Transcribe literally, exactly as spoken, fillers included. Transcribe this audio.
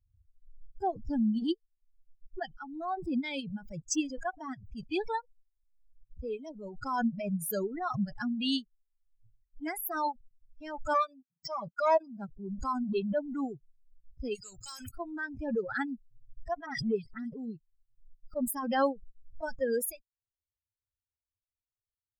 Cậu thầm nghĩ, mật ong ngon thế này mà phải chia cho các bạn thì tiếc lắm. Thế là gấu con bèn giấu lọ mật ong đi. Lát sau, heo con, thỏ con và cún con đến đông đủ. Thấy gấu con không mang theo đồ ăn, các bạn liền an ủi. Không sao đâu, bọn tớ sẽ